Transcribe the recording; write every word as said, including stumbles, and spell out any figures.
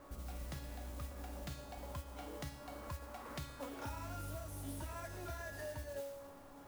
Und alles, was du sagen